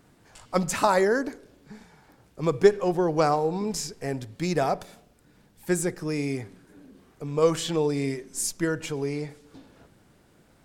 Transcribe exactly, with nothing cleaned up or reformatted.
I'm tired. I'm a bit overwhelmed and beat up, physically, emotionally, spiritually.